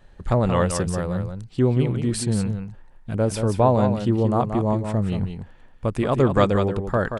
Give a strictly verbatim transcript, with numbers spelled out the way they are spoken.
Pelennor, said Merlin, he will meet with you soon, and as for Balin, he will not be long from you. But the other brother will depart,